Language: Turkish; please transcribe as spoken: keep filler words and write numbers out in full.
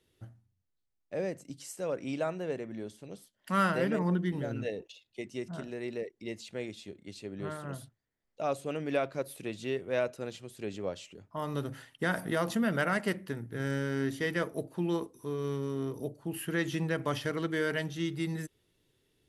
Evet, ikisi de var. İlan da verebiliyorsunuz. Ha öyle mi? Onu Demografiden bilmiyordum. de şirket Ha, yetkilileriyle iletişime geçiyor, geçebiliyorsunuz. ha. Daha sonra mülakat süreci veya tanışma süreci başlıyor. Anladım. Ya Yalçın Bey merak ettim. Ee, şeyde okulu e, okul sürecinde başarılı bir öğrenciydiniz.